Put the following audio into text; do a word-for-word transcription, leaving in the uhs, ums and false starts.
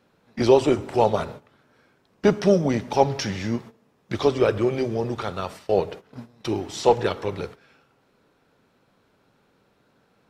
is also a poor man. People will come to you because you are the only one who can afford to solve their problem.